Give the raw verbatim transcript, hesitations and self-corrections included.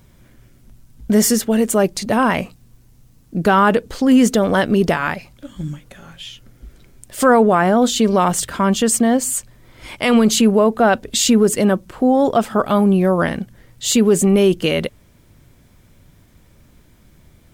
This is what it's like to die. God, please don't let me die. Oh, my gosh. For a while, she lost consciousness, and when she woke up, she was in a pool of her own urine. She was naked.